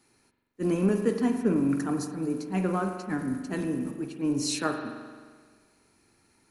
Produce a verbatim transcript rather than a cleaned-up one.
The name of the typhoon comes from the Tagalog term "talim," which means sharpen.